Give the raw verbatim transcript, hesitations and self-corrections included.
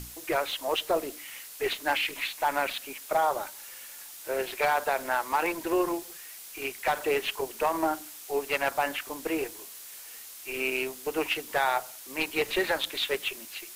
pokiaľ sme ostali bez našich stanarských práva. Zgrada na Marindvoru i katedrskog doma ovdje na Banjskom brijegu. I budući da mi djecezanski svećenici